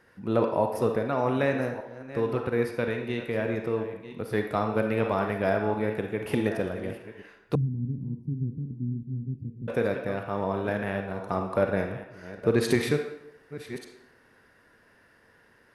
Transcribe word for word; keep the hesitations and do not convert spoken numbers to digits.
मतलब ऑक्स होते हैं ना ऑनलाइन है, तो तो ट्रेस करेंगे कि यार ये तो बस एक काम करने के बहाने गायब हो गया, क्रिकेट खेलने चला गया। तो हमारे ऑफिस होता है, बीच में आके चेक करते रहते हैं हम ऑनलाइन है ना काम कर रहे हैं ना, तो रिस्ट्रिक्शन